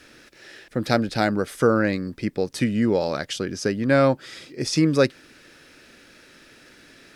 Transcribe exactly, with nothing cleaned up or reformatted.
from time to time referring people to you all actually to say, you know, it seems like